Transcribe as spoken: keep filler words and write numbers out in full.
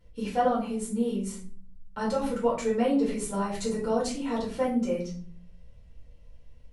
He fell on his knees and offered what remained of his life to the God he had offended.